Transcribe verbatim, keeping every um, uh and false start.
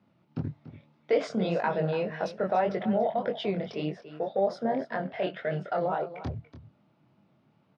This new avenue has provided more opportunities for horsemen and patrons alike.